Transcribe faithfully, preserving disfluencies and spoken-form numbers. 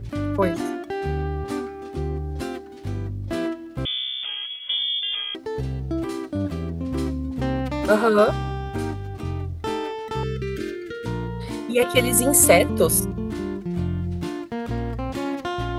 Pois. Aham. E aqueles insetos